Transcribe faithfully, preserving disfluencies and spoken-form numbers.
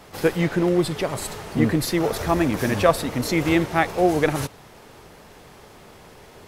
that you can always adjust. You mm. can see what's coming, you can adjust it, you can see the impact, oh, we're going to have